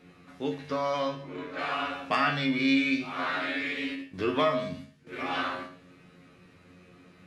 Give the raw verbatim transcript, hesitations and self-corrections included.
उक्त पानी भी ध्रुवम